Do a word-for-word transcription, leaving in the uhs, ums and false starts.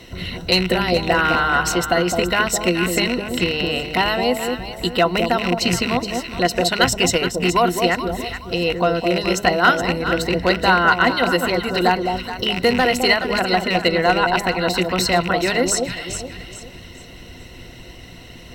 entra en las estadísticas que dicen que cada vez y que aumenta muchísimo las personas que se divorcian eh, cuando tienen esta edad, en los cincuenta años, decía el titular, intentan estirar una relación deteriorada hasta que los hijos sean mayores.